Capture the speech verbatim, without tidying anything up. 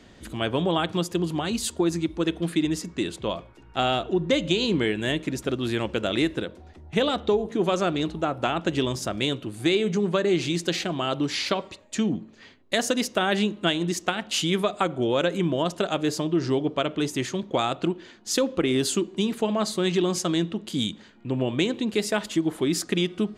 Mas vamos lá que nós temos mais coisa que poder conferir nesse texto, ó. Uh, o The Gamer, né, que eles traduziram ao pé da letra, relatou que o vazamento da data de lançamento veio de um varejista chamado Shop dois. Essa listagem ainda está ativa agora e mostra a versão do jogo para PlayStation quatro, seu preço e informações de lançamento que, no momento em que esse artigo foi escrito,